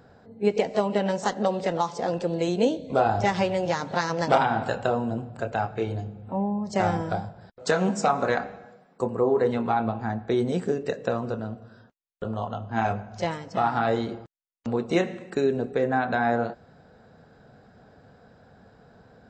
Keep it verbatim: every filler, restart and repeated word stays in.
việc tiệt tông cho năng sạch đom cho lọt cho ăn chùm ní ní cho hay năng giả pram năng ba tiệt tông năng cà ta pi năng ô cha trắng xong rồi cùng ru để nhom bàn bằng hành pi ní cứ tiệt tông cho năng đầm lọ đằng hàm và hay mỗi tiết cứ nợ pena đài